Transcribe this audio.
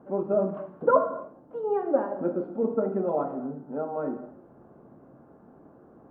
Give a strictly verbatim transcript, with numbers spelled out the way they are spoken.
Spoorstand. Stop, tien jaar. Met de spoorstand kunnen lachen, hè? Ja, mooi.